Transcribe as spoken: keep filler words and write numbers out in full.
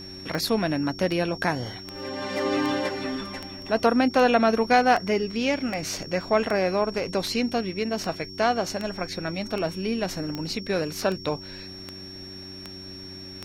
Resumen en materia local. La tormenta de la madrugada del viernes dejó alrededor de doscientas viviendas afectadas en el fraccionamiento Las Lilas, en el municipio del Salto.